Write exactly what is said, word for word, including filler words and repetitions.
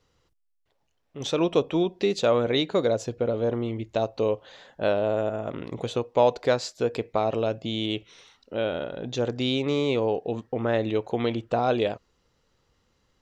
Un saluto a tutti, ciao Enrico, grazie per avermi invitato eh, in questo podcast che parla di eh, giardini o, o- o meglio come l'Italia